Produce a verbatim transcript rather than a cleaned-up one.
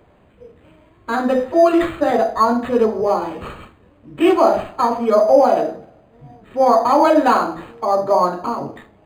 And the fool said unto the wise, Give us of your oil, for our lamps are gone out.